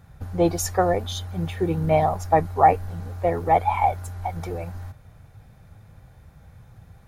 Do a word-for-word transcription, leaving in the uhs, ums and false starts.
They discourage intruding males by brightening their red heads and doing